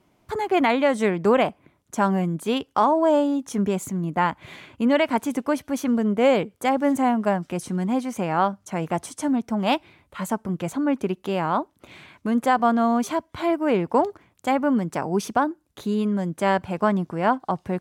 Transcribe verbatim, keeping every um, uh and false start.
편하게 날려줄 노래 정은지 Away 준비했습니다. 이 노래 같이 듣고 싶으신 분들 짧은 사연과 함께 주문해주세요. 저희가 추첨을 통해 다섯 분께 선물 드릴게요. 문자번호 샵 팔구일공, 짧은 문자 오십 원, 긴 문자 백 원이고요. 어플